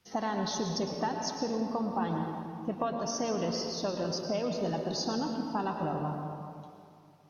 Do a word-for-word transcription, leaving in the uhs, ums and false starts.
Estaran subjectats per un company, que pot asseure's sobre els peus de la persona que fa la prova.